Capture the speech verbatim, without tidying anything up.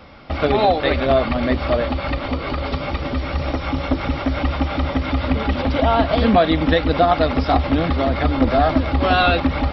Oh, take it out, my mate's got it. It might even take the dart out this afternoon, so I can't do the dart. Well,